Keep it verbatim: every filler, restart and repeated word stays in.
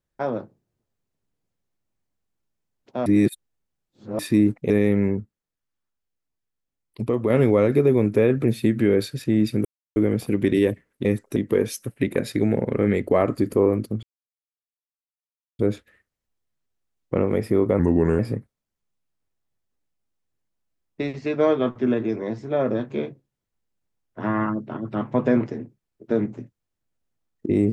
Ah, ah, Sí, no. sí. Em, pues bueno, igual el que te conté al principio, ese sí siento que me serviría. Este, y pues te expliqué así como lo de mi cuarto y todo, entonces, bueno, me sigo quedando con ese. Sí, sí, no, la artillería en ese, la verdad es que ah, está, está potente, potente. Sí.